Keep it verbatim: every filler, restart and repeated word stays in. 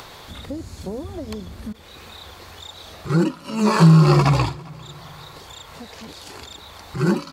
Good boy. Okay.